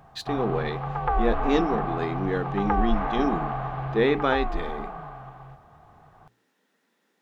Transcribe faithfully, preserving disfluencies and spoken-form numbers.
wasting away, yet inwardly we are being renewed day by day